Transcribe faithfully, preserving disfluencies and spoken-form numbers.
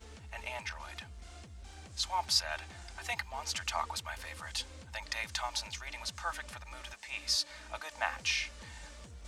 and Android. Swamp said, I think Monster Talk was my favorite. I think Dave Thompson's reading was perfect for the mood of the piece. A good match.